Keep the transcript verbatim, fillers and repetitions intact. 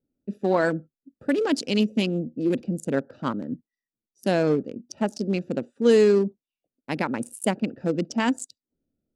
for pretty much anything you would consider common. So they tested me for the flu. I got my second COVID test.